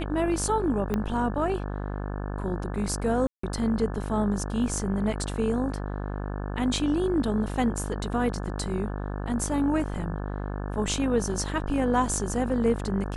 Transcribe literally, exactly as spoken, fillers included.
merry song, Robin Ploughboy," called the goose girl who tended the farmer's geese in the next field, and she leaned on the fence that divided the two and sang with him, for she was as happy a lass as ever lived in the